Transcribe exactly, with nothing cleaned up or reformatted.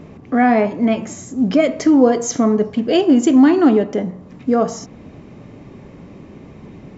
Right, next. Get two words from the people. Eh, is it mine or your turn? Yours.